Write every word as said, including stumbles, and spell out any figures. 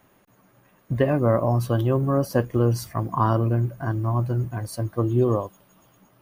There were also numerous settlers from Ireland and northern and central Europe.